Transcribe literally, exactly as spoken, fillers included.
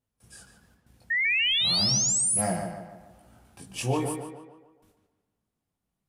All right? Now, the joyful